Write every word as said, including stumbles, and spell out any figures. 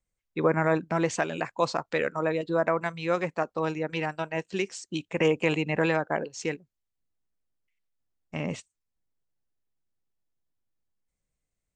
y bueno, no, no le salen las cosas, pero no le voy a ayudar a un amigo que está todo el día mirando Netflix y cree que el dinero le va a caer del cielo. Es-